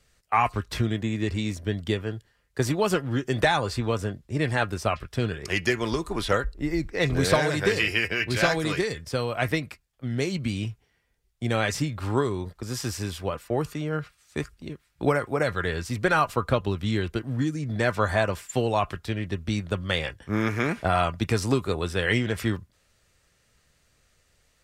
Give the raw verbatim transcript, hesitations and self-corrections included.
opportunity that he's been given. Because he wasn't re- in Dallas, he wasn't. He didn't have this opportunity. He did when Luka was hurt, he, and we yeah, saw what he did. Exactly. We saw what he did. So I think maybe, you know, as he grew, because this is his what fourth year, fifth year, whatever, whatever it is. He's been out for a couple of years, but really never had a full opportunity to be the man. Mm-hmm. Uh, because Luka was there, even if you're.